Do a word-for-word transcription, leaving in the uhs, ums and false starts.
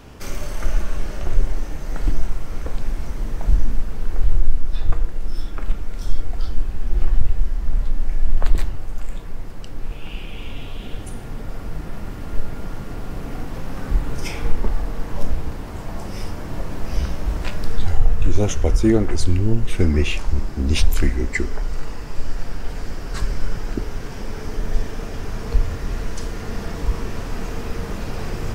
Dieser Spaziergang ist nur für mich und nicht für YouTube.